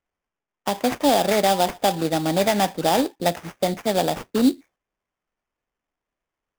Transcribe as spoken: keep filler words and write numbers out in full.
Aquesta darrera va establir de manera natural l'existència de l'espín